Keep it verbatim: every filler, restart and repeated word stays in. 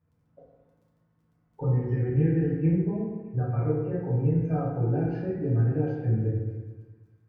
Con el devenir del tiempo, la parroquia comienza a poblarse de manera ascendente.